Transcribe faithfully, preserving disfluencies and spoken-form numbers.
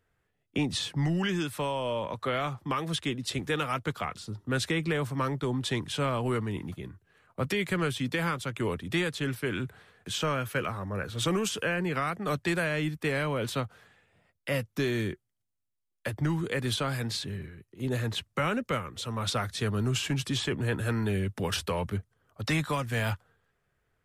ens mulighed for at gøre mange forskellige ting, den er ret begrænset. Man skal ikke lave for mange dumme ting, så ryger man ind igen. Og det kan man jo sige, det har han så gjort. I det her tilfælde, så falder hammeren altså. Så nu er han i retten, og det der er i det, det er jo altså, at, øh, at nu er det så hans, øh, en af hans børnebørn, som har sagt til ham, at nu synes de simpelthen, at han øh, burde stoppe. Og det kan godt være,